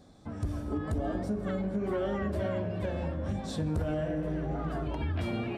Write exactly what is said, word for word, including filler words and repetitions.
ความสัมพันธ์ของเรานั้นเป็นเช่นไร